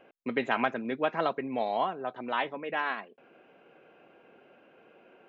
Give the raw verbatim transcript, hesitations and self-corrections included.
มันเป็นสามัญสำนึกว่าถ้าเราเป็นหมอเราทำร้ายเขาไม่ได้